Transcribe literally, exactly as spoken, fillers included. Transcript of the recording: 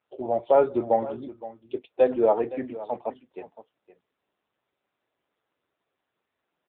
trouve en face de Bangui, capitale de la République centrafricaine.